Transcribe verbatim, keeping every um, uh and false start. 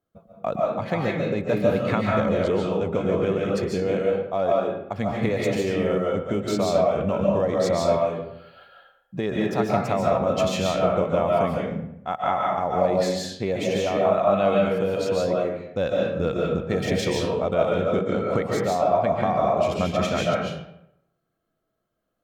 I, I think they, they definitely can get a result. They've got the ability to do it. I, I think P S G are a good side, but not a great side. The, the attacking talent that Manchester United have got now, I think, outweighs P S G. I, I know in the first leg that the, the, the P S G sort of had a, a, a quick start. I think part of that was just Manchester United